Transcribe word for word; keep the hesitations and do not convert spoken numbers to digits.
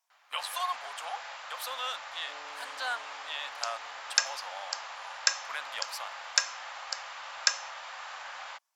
엽서는 뭐죠? 엽서는 한 장에 다 적어서 보내는 게 엽서 아니에요?